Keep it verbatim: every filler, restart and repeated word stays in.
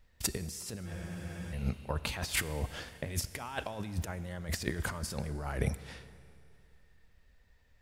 in cinema and orchestral, and it's got all these dynamics that you're constantly riding.